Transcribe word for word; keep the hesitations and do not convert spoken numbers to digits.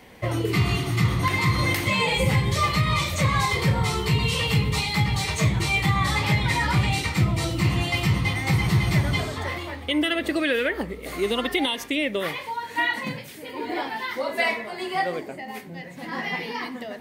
इन दोनों बच्चों को भी ले लो बेटा, ये दोनों बच्चे नाचती है, ये दो। वो बैग को नहीं गया।